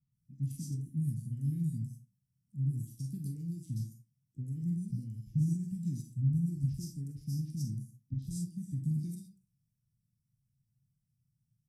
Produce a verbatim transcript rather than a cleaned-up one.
a figure in natural lending রয়েছে। তাতে বলা হয়েছে কলাবিভাগ বা হিউম্যানিটিজের বিভিন্ন বিষয় পড়ার সঙ্গে সঙ্গে পেশামুখী টেকনিক্যাল